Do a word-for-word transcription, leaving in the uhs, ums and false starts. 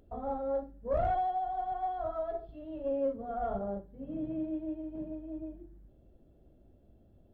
Спочивати.